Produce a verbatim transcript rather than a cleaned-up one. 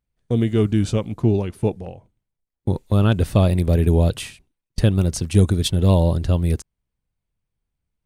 let me go do something cool like football. Well, and I defy anybody to watch ten minutes of Djokovic Nadal and tell me it's